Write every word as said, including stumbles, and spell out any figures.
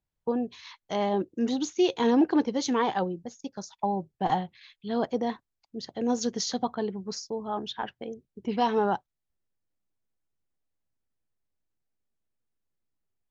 تكون آه مش بصي، انا ممكن ما تبقاش معايا قوي، بس كصحاب بقى، اللي هو ايه ده، مش نظرة الشفقة اللي بيبصوها، مش عارفة ايه، انت فاهمة بقى.